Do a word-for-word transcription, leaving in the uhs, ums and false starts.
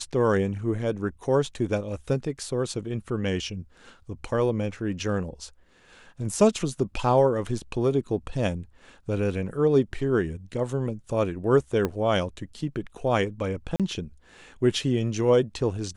historian who had recourse to that authentic source of information, the parliamentary journals. And such was the power of his political pen that at an early period government thought it worth their while to keep it quiet by a pension, which he enjoyed till his